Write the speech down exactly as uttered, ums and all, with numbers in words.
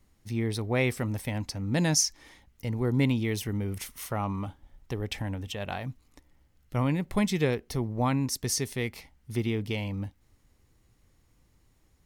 years away from The Phantom Menace, and we're many years removed from The Return of the Jedi. But I'm going to point you to, to one specific video game